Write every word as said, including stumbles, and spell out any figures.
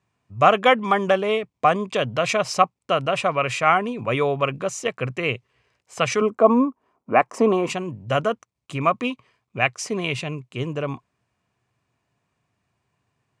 बर्गढ् मण्डले पञ्चदश सप्तदश वर्षाणि वयोवर्गस्य कृते सशुल्कं व्याक्सिनेषन् ददत् किमपि व्याक्सिनेषन् केन्द्रम्